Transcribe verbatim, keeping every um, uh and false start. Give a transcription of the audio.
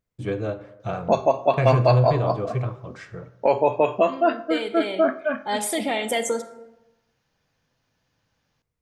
觉得，嗯，但是它的味道就非常好吃。嗯，对对，呃，四川人在做